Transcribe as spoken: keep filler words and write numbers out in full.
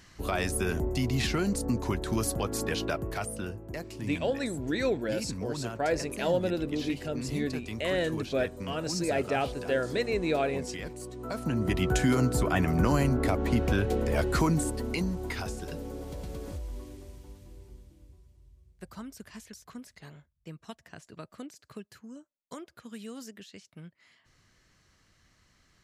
Reise, die die schönsten Kulturspots der Stadt Kassel erklingen. The only real risk or surprising element of the movie comes near the end, but honestly, I doubt that there are many in the audience. Und jetzt öffnen wir die Türen zu einem neuen Kapitel der Kunst in Kassel. Willkommen zu Kassels Kunstklang, dem Podcast über Kunst, Kultur und kuriose Geschichten